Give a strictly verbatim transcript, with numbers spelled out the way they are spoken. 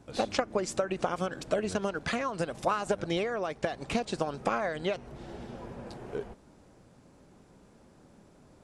That truck weighs thirty-five hundred, thirty-seven hundred pounds, and it flies up in the air like that and catches on fire, and yet